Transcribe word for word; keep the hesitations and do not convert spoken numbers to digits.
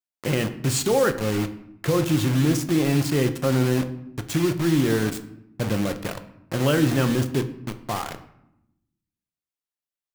And historically, coaches who missed the N C double A tournament for two or three years have been let go. And Larry's now missed it for five.